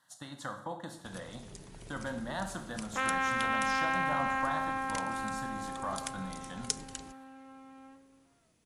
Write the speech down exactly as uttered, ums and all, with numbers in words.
States our focus today, there have been massive demonstrations that have shutting down traffic flows in cities across the nation.